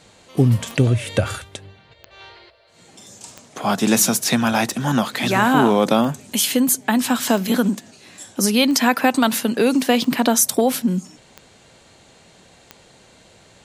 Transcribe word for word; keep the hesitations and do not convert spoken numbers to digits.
und durchdacht. Boah, die lässt das Thema Leid immer noch keine ja, Ruhe, oder? Ich find's einfach verwirrend. Also jeden Tag hört man von irgendwelchen Katastrophen.